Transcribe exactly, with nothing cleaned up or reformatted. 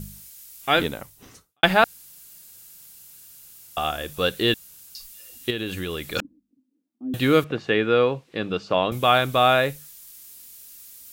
I've, you know, I have, I but it it is really good. I do have to say though, in the song "By and By,"